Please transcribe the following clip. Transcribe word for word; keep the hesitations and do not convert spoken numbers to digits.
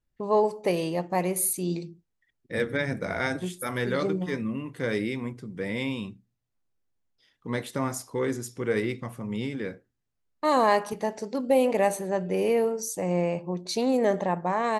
Voltei, apareci. É verdade, está Apareci melhor de do que novo. nunca aí, muito bem. Como é que estão as coisas por aí com a família? Ah, aqui tá tudo bem, graças a Deus. É, rotina, trabalho.